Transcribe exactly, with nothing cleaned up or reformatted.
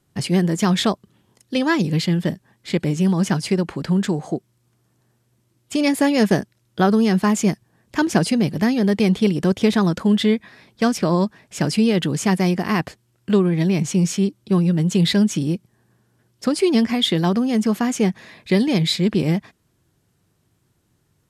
学院的教授，另外一个身份是北京某小区的普通住户。今年三月份，劳动雁发现他们小区每个单元的电梯里都贴上了通知，要求小区业主下载一个 app， 录入人脸信息，用于门禁升级。从去年开始，劳动雁就发现人脸识别